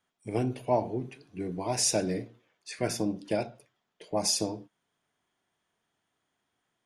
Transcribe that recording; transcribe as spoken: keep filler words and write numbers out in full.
vingt-trois route de Brassalet, soixante-quatre, trois cents